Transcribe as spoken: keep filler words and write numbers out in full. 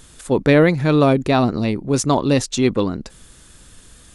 for bearing her load gallantly, was not less jubilant.